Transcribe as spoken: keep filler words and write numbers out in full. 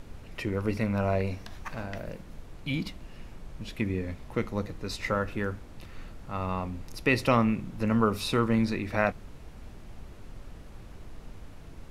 to everything that I uh, eat. I'll just give you a quick look at this chart here. Um, it's based on the number of servings that you've had